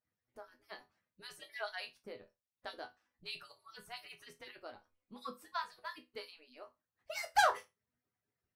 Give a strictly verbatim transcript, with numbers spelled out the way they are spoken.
だね。娘は生きてる。ただ、離婚は成立してるから、もう妻じゃないって意味よ。やった！